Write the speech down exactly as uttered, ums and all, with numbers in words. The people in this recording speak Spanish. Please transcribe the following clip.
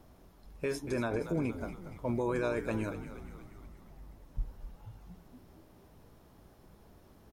Es de nave única, con bóveda de cañón.